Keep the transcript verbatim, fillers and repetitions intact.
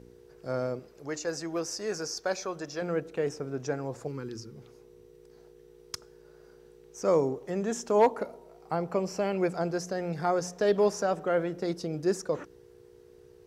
uh, which, as you will see, is a special degenerate case of the general formalism. So, in this talk, I'm concerned with understanding how a stable self-gravitating disk